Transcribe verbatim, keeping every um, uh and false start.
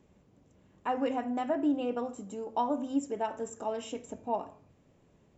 I would have never been able to do all these without the scholarship support